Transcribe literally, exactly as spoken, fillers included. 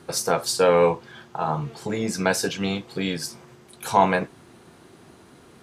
stuff. So um, please message me, please comment